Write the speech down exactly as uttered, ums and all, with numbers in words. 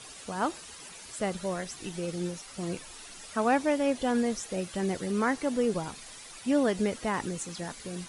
"Well," said Horace, evading this point, "however they've done this, they've done it remarkably well. You'll admit that, Missus Repton."